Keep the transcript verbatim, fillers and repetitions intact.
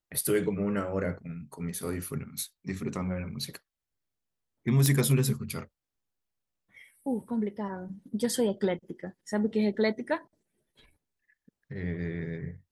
Estuve como una hora con, con mis audífonos disfrutando de la música. ¿Qué música sueles escuchar? Uh, complicado. Yo soy ecléctica. ¿Sabe qué es ecléctica? Eh,